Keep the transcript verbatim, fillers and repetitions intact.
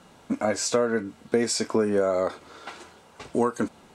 I started basically uh, working